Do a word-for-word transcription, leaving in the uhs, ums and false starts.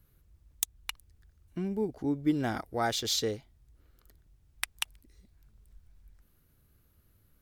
Mbuukuu bi na wɔahyehyɛ.